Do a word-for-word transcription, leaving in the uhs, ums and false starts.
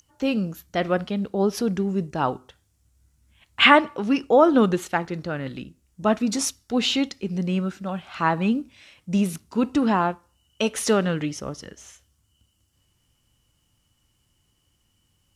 things that one can also do without. And we all know this fact internally, but we just push it in the name of not having these good to have external resources.